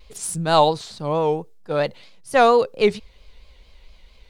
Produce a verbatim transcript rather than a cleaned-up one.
It smells so good. So if